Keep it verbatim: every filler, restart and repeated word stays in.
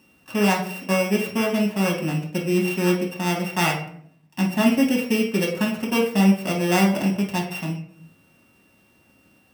Correct or whisper of encouragement that reassured the child's heart and sent her to sleep with a comfortable sense of love and protection.